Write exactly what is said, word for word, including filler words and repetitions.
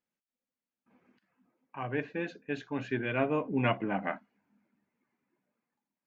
A veces es considerado una plaga.